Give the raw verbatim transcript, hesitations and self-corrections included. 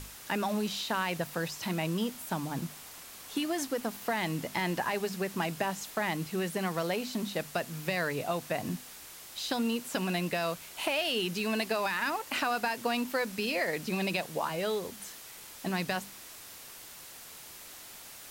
I'm always shy the first time I meet someone. He was with a friend, and I was with my best friend, who is in a relationship but very open. She'll meet someone and go, "Hey, do you want to go out? How about going for a beer? Do you want to get wild?" And my best